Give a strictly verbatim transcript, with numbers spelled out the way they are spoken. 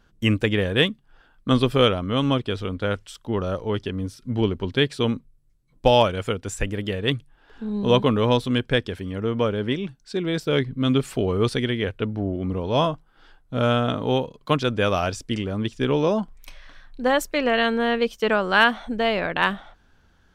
integrering, men så fører de jo en markedsorientert skole og ikke minst boligpolitikk som bare fører til segregering. Mm. Og da kan du ha så mye pekefinger du bare vil, Sylvi Listhaug, men du får jo segregerte boområder, uh, og kanskje det der spiller en viktig rolle da? Det spiller en viktig rolle, det gjør det.